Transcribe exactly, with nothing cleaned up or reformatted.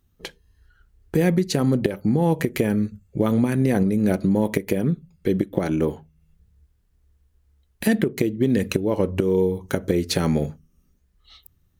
pe abicamo dek mo keken wang man niang ni ngat mo keken pe bikwalo. Ento kec bineki woko do ka pe icamo.